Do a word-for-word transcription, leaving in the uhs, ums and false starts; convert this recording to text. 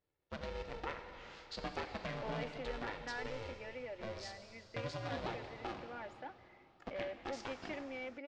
Dolayısıyla neredeyse yarı yarıya, yani yüzde yüz riski varsa e, bu geçirmeyebilir.